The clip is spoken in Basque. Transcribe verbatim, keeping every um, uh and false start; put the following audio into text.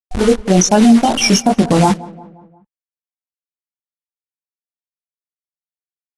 produktuen salmenta sustatuko da.